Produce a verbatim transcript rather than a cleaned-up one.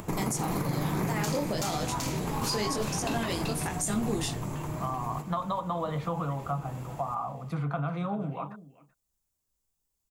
天巧合，然后大家都回到了成都，所以就相当于一个返乡故事。啊，那那那我得收回我刚才那个话，我就是可能是因为我。